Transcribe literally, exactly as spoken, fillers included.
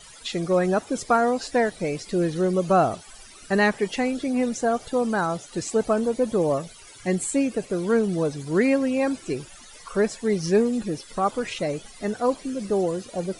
going up the spiral staircase to his room above, and after changing himself to a mouse to slip under the door and see that the room was really empty, Chris resumed his proper shape and opened the doors of the